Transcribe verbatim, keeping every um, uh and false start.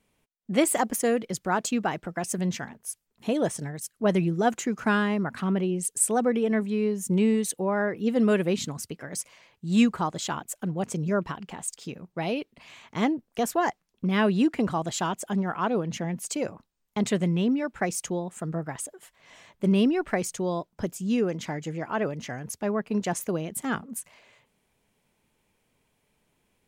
This episode is brought to you by Progressive Insurance. Hey, listeners, whether you love true crime or comedies, celebrity interviews, news, or even motivational speakers, you call the shots on what's in your podcast queue, right? And guess what? Now you can call the shots on your auto insurance, too. Enter the Name Your Price tool from Progressive. The Name Your Price tool puts you in charge of your auto insurance by working just the way it sounds.